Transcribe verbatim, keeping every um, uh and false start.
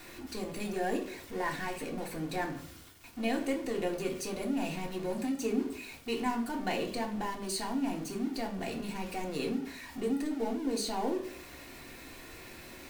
trên thế giới là hai phẩy một phần trăm. Nếu tính từ đầu dịch cho đến ngày hai mươi tư tháng chín, Việt Nam có bảy trăm ba mươi sáu nghìn chín trăm bảy mươi hai ca nhiễm, đứng thứ bốn mươi sáu